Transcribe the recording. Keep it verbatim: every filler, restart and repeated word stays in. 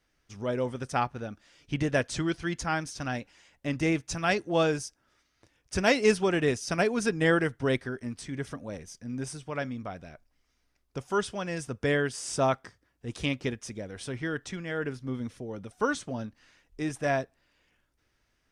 right over the top of them. He did that two or three times tonight. And Dave, tonight was tonight is what it is. Tonight was a narrative breaker in two different ways. And this is what I mean by that. The first one is the Bears suck. They can't get it together. So here are two narratives moving forward. The first one is that